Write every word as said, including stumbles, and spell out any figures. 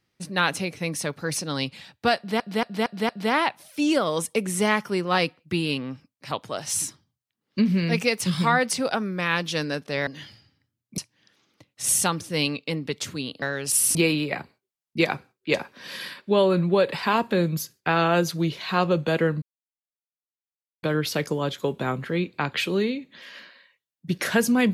not take things so personally, but that, that, that, that, that feels exactly like being helpless. Mm-hmm. Like it's mm-hmm. hard to imagine that there's something in between. There's yeah, yeah, yeah, yeah. Well, and what happens as we have a better, better psychological boundary, actually, because my